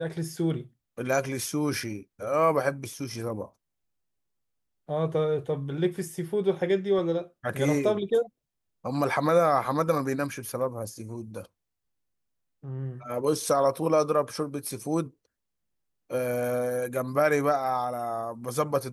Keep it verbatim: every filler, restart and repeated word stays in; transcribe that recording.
الاكل السوري. الاكل السوشي، اه بحب السوشي طبعا. اه ط- طب ليك في السي فود والحاجات دي ولا لا؟ جربتها قبل اكيد. كده؟ اما الحماده حماده ما بينامش بسببها السي فود ده. امم. بص على طول اضرب شوربه سي فود، آه جمبري بقى، على بظبط